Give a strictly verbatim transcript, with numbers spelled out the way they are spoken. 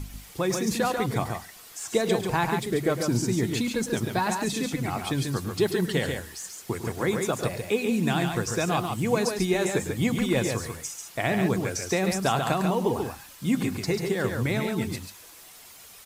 Placing shopping cart. Schedule package pickups and see your cheapest and fastest shipping options from different carriers. With rates up to eighty-nine percent off U S P S and U P S rates. And with the Stamps dot com mobile app, you can take care of mailing and